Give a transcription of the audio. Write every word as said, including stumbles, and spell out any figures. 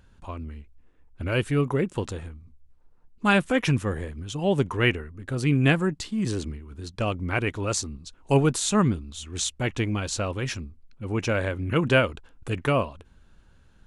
upon me, and I feel grateful to him. My affection for him is all the greater because he never teases me with his dogmatic lessons or with sermons respecting my salvation, of which I have no doubt that God